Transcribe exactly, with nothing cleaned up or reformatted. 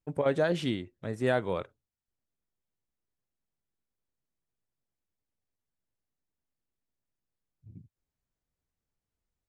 Não pode agir, mas e agora?